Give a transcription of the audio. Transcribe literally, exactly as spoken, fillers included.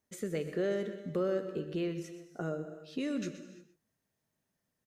This is a good book. It gives a huge